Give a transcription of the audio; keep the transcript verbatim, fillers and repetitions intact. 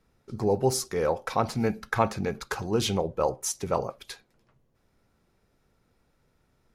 Global-scale continent-continent collisional belts developed.